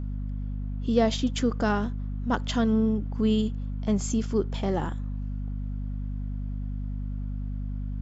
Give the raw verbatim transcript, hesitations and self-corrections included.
Hiyashi Chuka, Makchang Gui and Seafood Paella.